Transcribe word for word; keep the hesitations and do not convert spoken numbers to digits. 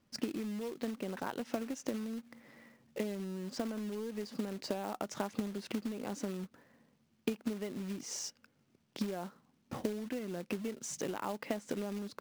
måske imod den generelle folkestemning. Øhm, så er man modig, hvis man tør at træffe nogle beslutninger, som ikke nødvendigvis giver pote eller gevinst eller afkast, eller hvad man